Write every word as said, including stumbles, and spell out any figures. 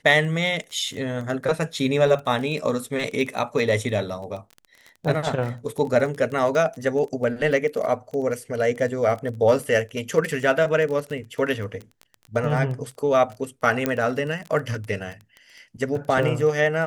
Pan में श- हल्का सा चीनी वाला पानी और उसमें एक आपको इलायची डालना होगा, है ना। अच्छा। उसको गर्म करना होगा। जब वो उबलने लगे तो आपको रसमलाई का जो आपने बॉल्स तैयार किए, छोटे छोटे, ज्यादा बड़े बॉल्स नहीं, छोटे छोटे हम्म बना के हम्म। उसको आपको उस पानी में डाल देना है और ढक देना है। जब वो अच्छा। पानी जो है ना